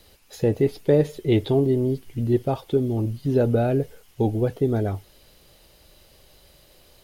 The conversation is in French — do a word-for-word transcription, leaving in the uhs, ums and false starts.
Cette espèce est endémique du département d'Izabal au Guatemala.